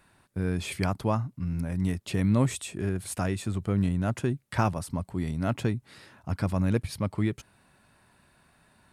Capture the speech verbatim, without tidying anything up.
światła, nie ciemność, wstaje się zupełnie inaczej, kawa smakuje inaczej, a kawa najlepiej smakuje